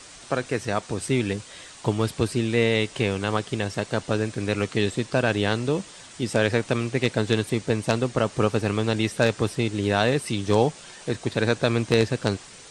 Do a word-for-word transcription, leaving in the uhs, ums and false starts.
para que sea posible. ¿Cómo es posible que una máquina sea capaz de entender lo que yo estoy tarareando y saber exactamente qué canción estoy pensando para poder ofrecerme una lista de posibilidades y yo escuchar exactamente esa canción?